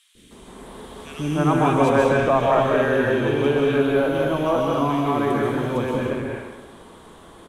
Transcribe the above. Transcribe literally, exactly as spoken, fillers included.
Then I'm going to go ahead and stop right there. You know what? No, I'm not even.